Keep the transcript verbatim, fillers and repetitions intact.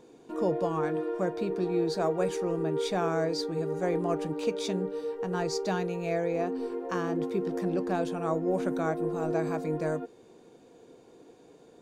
Co-barn, where people use our wet room and showers. We have a very modern kitchen, a nice dining area, and people can look out on our water garden while they're having their